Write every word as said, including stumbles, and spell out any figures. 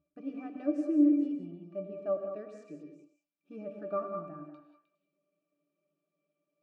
But he had no sooner eaten than he felt thirsty. He had forgotten that.